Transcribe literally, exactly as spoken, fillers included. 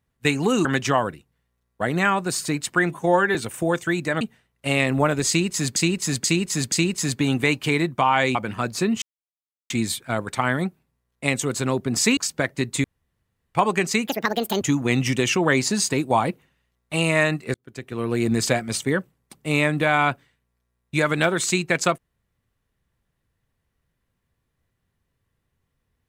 they lose their majority. Right now, the state Supreme Court is a four three Democrat, and one of the seats is seats is seats is seats is being vacated by Robin Hudson. She's uh, retiring, and so it's an open seat expected to Republican seats. Republicans tend to win judicial races statewide, and particularly in this atmosphere. And uh, you have another seat that's up.